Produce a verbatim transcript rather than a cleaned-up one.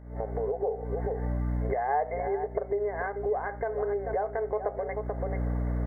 Jadi sepertinya aku akan meninggalkan kota bonek kota bonek.